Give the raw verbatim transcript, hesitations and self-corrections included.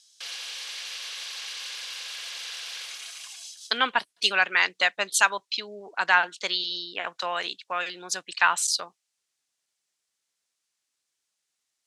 Non particolarmente, pensavo più ad altri autori, tipo il Museo Picasso.